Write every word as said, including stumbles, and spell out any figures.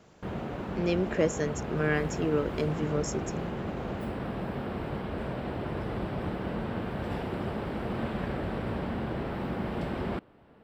Nim Crescent, Meranti Road, and Vivocity.